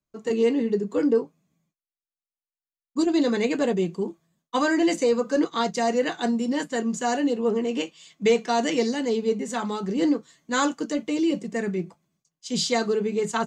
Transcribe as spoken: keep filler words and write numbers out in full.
ಹೊತ್ತಗೆಯನ್ನು ಹಿಡಿದುಕೊಂಡು ಗುರುವಿನ ಮನೆಗೆ ಬರಬೇಕು. ಅವನೊಡನೆ ಸೇವಕನು ಆಚಾರ್ಯರ ಅಂದಿನ ಸಂಸಾರ ನಿರ್ವಹಣೆಗೆ ಬೇಕಾದ ಎಲ್ಲ ನೈವೇದ್ಯ ಸಾಮಗ್ರಿಯನ್ನು ನಾಲ್ಕು ತಟ್ಟೆಯಲ್ಲಿ ಎತ್ತಿ ತರಬೇಕು. ಶಿಷ್ಯ ಗುರುವಿಗೆ ಸಾ